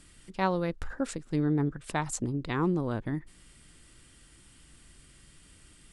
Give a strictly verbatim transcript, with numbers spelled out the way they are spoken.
Galloway perfectly remembered fastening down the letter.